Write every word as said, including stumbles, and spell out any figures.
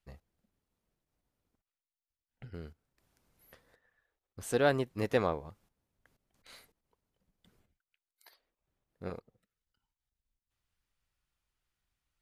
ね。うん。それはに寝てまうわ。うん。